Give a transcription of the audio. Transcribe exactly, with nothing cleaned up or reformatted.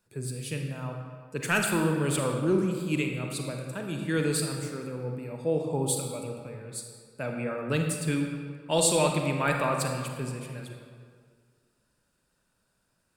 position. Now, the transfer rumors are really heating up, so by the time you hear this, I'm sure there will be a whole host of other players that we are linked to. Also, I'll give you my thoughts on each position as well.